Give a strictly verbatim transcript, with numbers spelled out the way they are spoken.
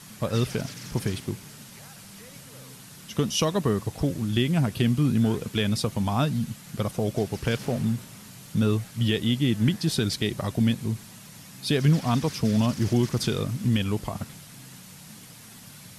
og adfærd på Facebook. Skønt Zuckerberg og co. længe har kæmpet imod at blande sig for meget i, hvad der foregår på platformen, med "vi er ikke et medieselskab"-argumentet, ser vi nu andre toner i hovedkvarteret i Menlo Park.